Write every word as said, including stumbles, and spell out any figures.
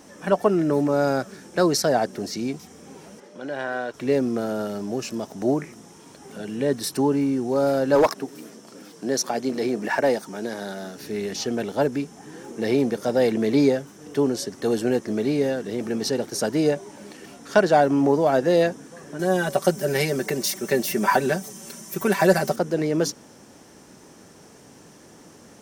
احنا قلنا انه ما لا وصاية على التونسيين، معناها كلام مش مقبول، لا دستوري ولا وقته. الناس قاعدين لاهين بالحرايق معناها في الشمال الغربي، لاهين بقضايا المالية في تونس، التوازنات المالية، لاهين بالمسائل الاقتصادية. خرج على الموضوع هذا أنا أعتقد أن هي ما كانتش ما كانتش في محلها. في كل الحالات أعتقد أن هي مس